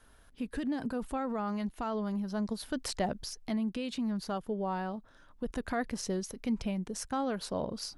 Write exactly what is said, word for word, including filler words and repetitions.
He could not go far wrong in following his uncle's footsteps and engaging himself a while with the carcasses that contained the scholar souls.